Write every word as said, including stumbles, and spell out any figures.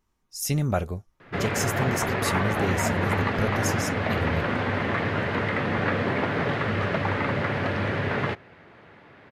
Sin embargo, ya existen descripciones de escenas de prótesis en Homero.